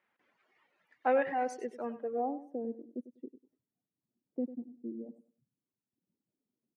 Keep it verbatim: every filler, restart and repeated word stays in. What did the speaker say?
Our house is on the wrong side of the street. Definitely yes.